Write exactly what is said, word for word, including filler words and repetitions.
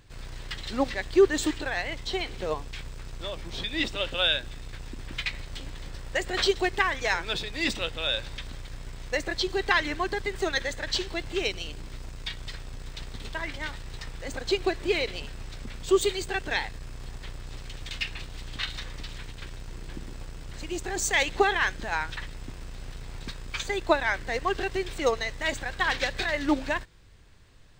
Lunga chiude su tre, centro. No, su sinistra tre. Destra cinque taglia. Una sinistra tre. Destra cinque taglia, molta attenzione, destra cinque tieni. Taglia, destra cinque tieni. Su sinistra tre. Sinistra sei, quaranta. sei quaranta e molta attenzione, destra taglia tre lunga.